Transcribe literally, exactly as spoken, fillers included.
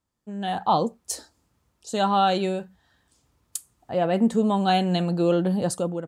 allt. Så jag har ju, jag vet inte hur många N M-guld, jag skulle borde